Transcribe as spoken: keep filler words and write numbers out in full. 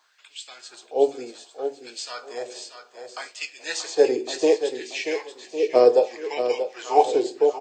circumstances, all these, all these sad deaths, and take the necessary steps to ensure uh, that uh, that resources